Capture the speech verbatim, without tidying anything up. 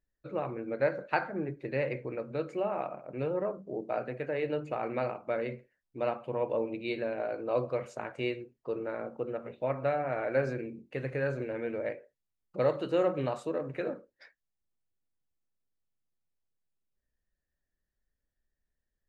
نطلع من المدرسة حتى من ابتدائي كنا بنطلع نهرب، وبعد كده إيه نطلع على الملعب بقى إيه، ملعب تراب أو نجيلة نأجر ساعتين. كنا كنا في الحوار ده لازم كده كده لازم نعمله يعني. جربت تهرب من العصفور قبل كده؟